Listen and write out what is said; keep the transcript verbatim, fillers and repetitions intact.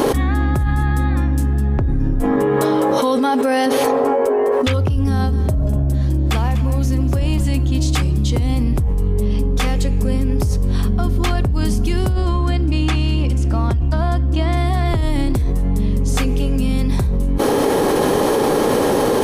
Hold my breath, looking up. Life moves in waves, it keeps changing. Catch a glimpse of what was you and me. It's gone again, sinking in.